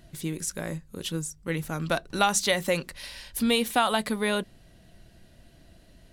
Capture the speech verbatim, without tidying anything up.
a few weeks ago, which was really fun. But last year, I think, for me, felt like a real